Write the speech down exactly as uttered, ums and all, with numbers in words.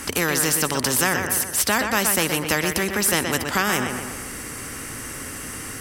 Irresistible desserts. Start by saving thirty-three percent with Prime.